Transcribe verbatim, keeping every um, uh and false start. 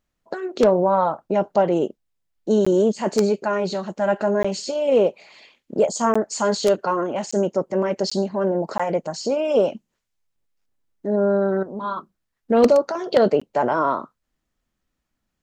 環境はやっぱりいい？はちじかん以上働かないし、いや、さんさんしゅうかん休み取って毎年日本にも帰れたし、うーん、まあ、労働環境で言ったら